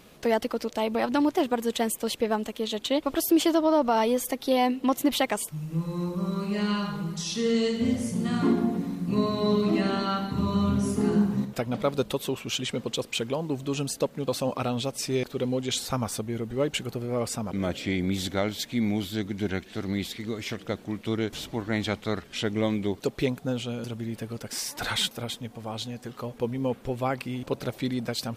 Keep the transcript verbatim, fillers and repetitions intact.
to ja tylko tutaj, bo ja w domu też bardzo często śpiewam takie rzeczy. Po prostu mi się to podoba, jest takie mocny przekaz. Moja ojczyzna, moja Polska. Tak naprawdę to, co usłyszeliśmy podczas przeglądu w dużym stopniu to są aranżacje, które młodzież sama sobie robiła i przygotowywała sama. Maciej Mizgalski, muzyk, dyrektor Miejskiego Ośrodka Kultury, współorganizator przeglądu. To piękne, że zrobili tego tak strasznie, strasznie poważnie, tylko pomimo powagi potrafili dać tam